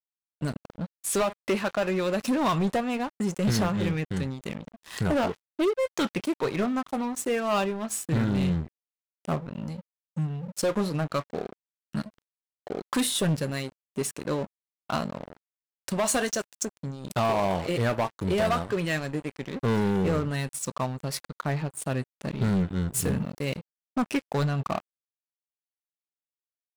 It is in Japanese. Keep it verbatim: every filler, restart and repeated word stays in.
なんだ座って測るようだけど、まあ、見た目が自転車はヘルメットに似てるみたいな、うんうんうん、ただヘルメットって結構いろんな可能性はありますよね、うん、多分ね、うん、それこそなんかこう、なこうクッションじゃないですけど、あの飛ばされちゃった時にあエアバッグみたいなエアバッグみたいなのが出てくるようなやつとかも確か開発されてたりするので、うんうんうん、まあ、結構なんか